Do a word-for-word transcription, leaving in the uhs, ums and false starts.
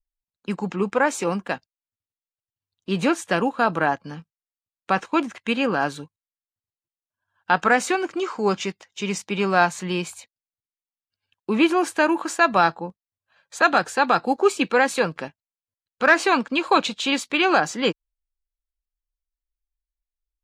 и куплю поросенка. Идет старуха обратно, подходит к перелазу. А поросенок не хочет через перелаз лезть. Увидела старуха собаку. Собак, собака, укуси поросенка. Поросенок не хочет через перелаз лезть.